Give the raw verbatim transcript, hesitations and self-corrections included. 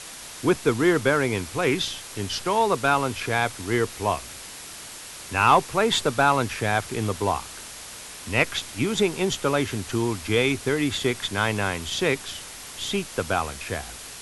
With the rear bearing in place, install the balance shaft rear plug. Now place the balance shaft in the block. Next, using installation tool J three six nine nine six, seat the balance shaft.